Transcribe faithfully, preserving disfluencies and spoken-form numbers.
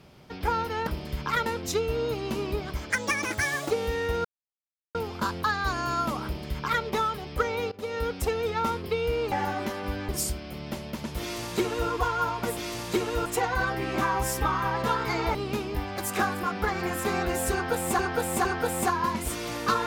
Product energy. I'm gonna own you. Oh, oh. I'm gonna bring you to your knees. You always, you tell me how smart I am. It's cause my brain is really super, super, super size.